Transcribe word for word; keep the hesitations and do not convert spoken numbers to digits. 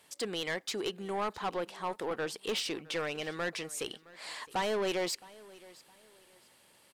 misdemeanor to ignore public health orders issued during an emergency. Violators